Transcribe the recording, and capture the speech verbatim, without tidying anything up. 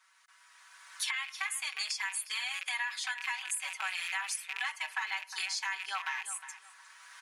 کرکس نشسته درخشان‌ترین ستاره در صورت فلکی شلیاق است.